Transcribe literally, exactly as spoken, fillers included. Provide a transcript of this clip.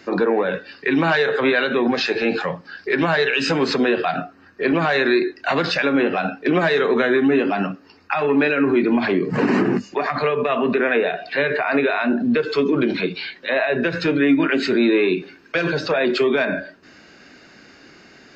فقرن واي المهاير قبيلة دوق مشي كين كرو المهاير عيسى مسمى يقان المهاير أبرش على ما يقان المهاير أقادر ما يقانو أو ميلانو هيد ما هيو وحكلوا باقو درنايا خيرك عنيقا عن درتو تقولن كي درتو اللي يقول عسري ميل كستو أي جوجان